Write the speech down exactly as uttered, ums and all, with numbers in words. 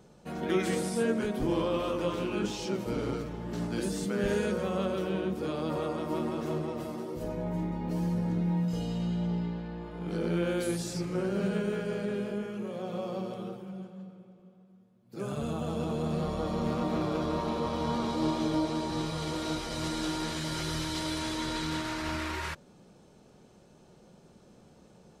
Mets-toi dans le cheveu d'Esmeralda. Esmeralda.